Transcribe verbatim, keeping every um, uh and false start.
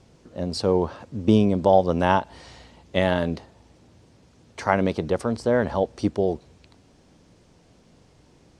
And so being involved in that and trying to make a difference there and help people